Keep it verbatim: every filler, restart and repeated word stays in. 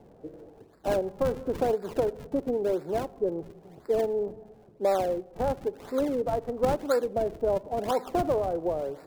I first decided to start sticking those napkins in my plastic sleeve, I congratulated myself on how clever I was